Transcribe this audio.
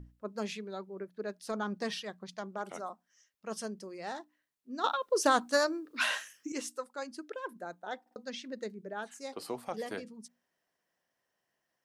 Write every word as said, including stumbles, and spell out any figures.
podnosimy do góry, które, co nam też jakoś tam bardzo tak. procentuje. No a poza tym jest to w końcu prawda, tak? Podnosimy te wibracje. To są fakty. Lepiej funkcjonuje.